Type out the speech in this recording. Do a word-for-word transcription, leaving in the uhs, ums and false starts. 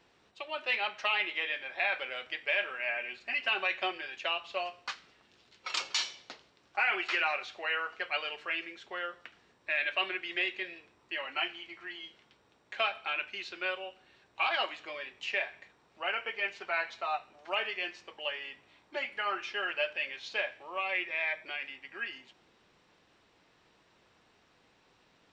So one thing I'm trying to get into the habit of, get better at, is anytime I come to the chop saw, I always get out a square, get my little framing square, and if I'm going to be making, you know, a ninety degree cut on a piece of metal, I always go in and check right up against the backstop, right against the blade, make darn sure that thing is set right at ninety degrees.